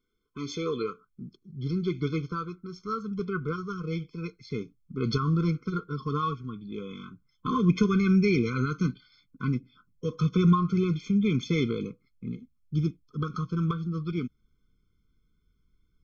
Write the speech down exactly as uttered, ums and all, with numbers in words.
Yani şey oluyor. Girince göze hitap etmesi lazım. Bir de böyle biraz daha renkli şey. Böyle canlı renkler daha hoşuma gidiyor yani. Ama bu çok önemli değil ya. Zaten hani o kafe mantığıyla düşündüğüm şey böyle. Yani gidip ben kafenin başında durayım.